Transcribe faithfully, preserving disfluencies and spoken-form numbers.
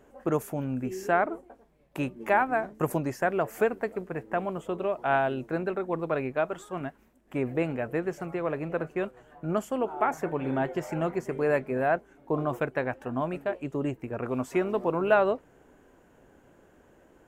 profundizar que cada, profundizar la oferta que prestamos nosotros al Tren del Recuerdo para que cada persona que venga desde Santiago a la quinta región no solo pase por Limache, sino que se pueda quedar con una oferta gastronómica y turística, reconociendo por un lado